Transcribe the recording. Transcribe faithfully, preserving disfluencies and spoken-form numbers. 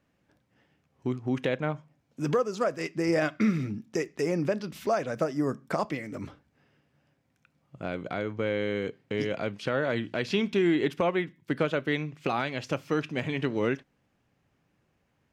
Who who's dead now? The brother's right. They they uh, they they invented flight. I thought you were copying them. I've, I've uh, uh, I'm sorry. I, I seem to. It's probably because I've been flying as the first man in the world.